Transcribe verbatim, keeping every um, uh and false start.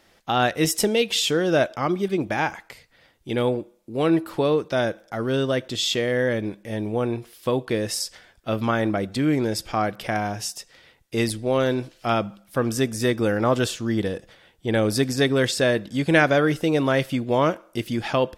uh, is to make sure that I'm giving back. You know, one quote that I really like to share and, and one focus of mine by doing this podcast is one uh, from Zig Ziglar, and I'll just read it. You know, Zig Ziglar said, "You can have everything in life you want if you help